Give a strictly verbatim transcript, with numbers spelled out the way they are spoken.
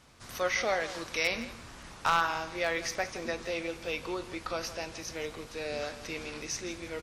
For sure a good game. Uh, we are expecting that they will play good because Tent is a very good uh, team in this league. We were